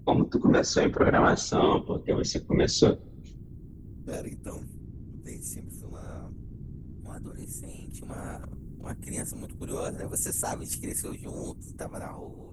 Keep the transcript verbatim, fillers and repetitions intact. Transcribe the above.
Como tu começou em programação, porque você começou. Cara, então, desde sempre fui uma, uma adolescente, uma, uma criança muito curiosa, né? Você sabe, a gente cresceu junto, tava na rua.